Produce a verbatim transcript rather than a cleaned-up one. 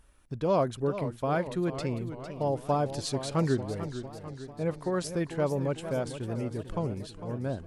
The dogs, working five to a team, haul five to six hundred weights, and of course they travel much faster than either ponies or men.